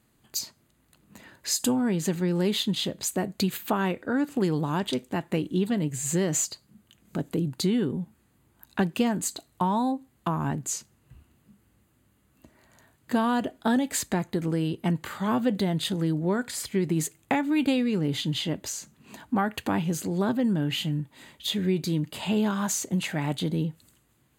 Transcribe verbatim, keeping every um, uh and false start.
Stories of relationships that defy earthly logic that they even exist, but they do, against all odds. God unexpectedly and providentially works through these everyday relationships, marked by his love in motion, to redeem chaos and tragedy.